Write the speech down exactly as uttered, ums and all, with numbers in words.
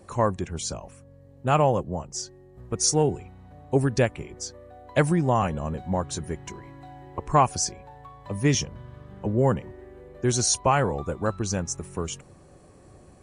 carved it herself. Not all at once, but slowly, over decades. Every line on it marks a victory, a prophecy, a vision, a warning. There's a spiral that represents the first